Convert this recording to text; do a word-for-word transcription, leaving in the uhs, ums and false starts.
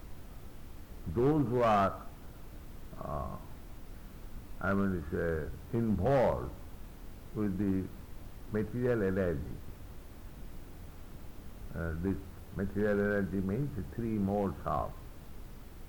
those who are, uh, I mean, say, involved with the material energy. Uh, this material energy means the three modes of